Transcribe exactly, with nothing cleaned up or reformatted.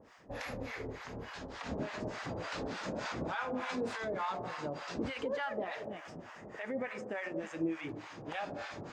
I don't do this very often though. You did a good job there. Thanks. Everybody started as a newbie. Yep.